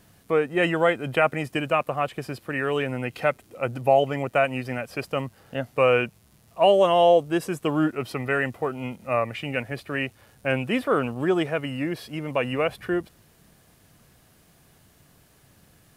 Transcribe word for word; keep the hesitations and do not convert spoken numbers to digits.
But yeah, you're right. The Japanese did adopt the Hotchkisses pretty early, and then they kept evolving with that and using that system. Yeah. But all in all, this is the root of some very important uh, machine gun history. And these were in really heavy use, even by U S troops.